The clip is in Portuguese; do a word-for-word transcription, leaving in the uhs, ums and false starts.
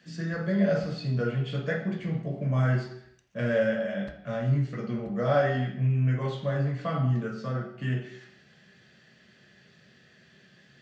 Seria bem essa, assim, da gente até curtir um pouco mais é, a infra do lugar e um negócio mais em família, sabe? Porque